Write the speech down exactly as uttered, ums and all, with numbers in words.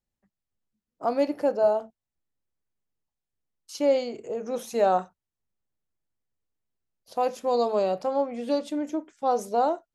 Amerika'da. Şey e, Rusya. Saçmalama ya. Tamam, yüz ölçümü çok fazla.